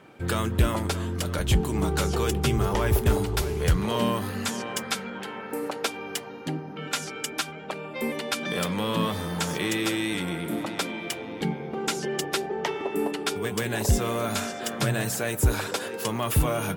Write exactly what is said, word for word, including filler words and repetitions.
Countdown, Makachuku, Maka God be my wife now. Me more, me more, hey. When I saw her, when I sight her from afar.